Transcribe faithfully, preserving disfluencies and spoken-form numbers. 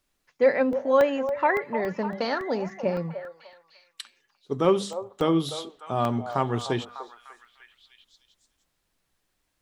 Their employees, partners, and families came. So those those um, conversations